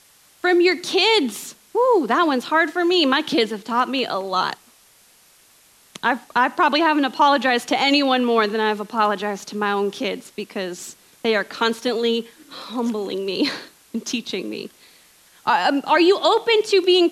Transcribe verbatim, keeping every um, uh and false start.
From your kids. Woo, that one's hard for me. My kids have taught me a lot. I've, I probably haven't apologized to anyone more than I've apologized to my own kids because they are constantly humbling me and teaching me. Um, are you open to being